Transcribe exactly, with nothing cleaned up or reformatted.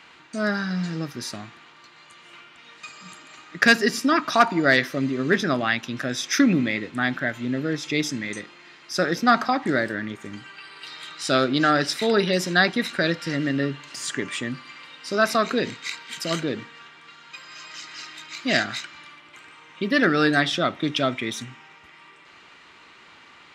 Uh, I love this song. Because it's not copyright from the original Lion King, because Trumu made it. Minecraft Universe, Jason made it. So it's not copyright or anything. So, you know, it's fully his, and I give credit to him in the description. So that's all good. It's all good. Yeah. He did a really nice job. Good job, Jason.